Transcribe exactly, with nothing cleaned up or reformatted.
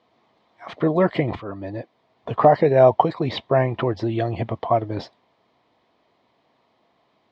After lurking for a minute, the crocodile quickly sprang towards the young hippopotamus.